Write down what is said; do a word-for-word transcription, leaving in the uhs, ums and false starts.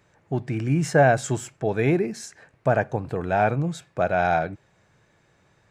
utiliza sus poderes para controlarnos, para